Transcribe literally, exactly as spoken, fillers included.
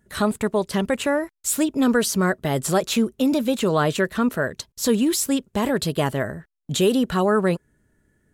Comfortable temperature? Sleep Number Smart Beds let you individualize your comfort so you sleep better together. J D Power rank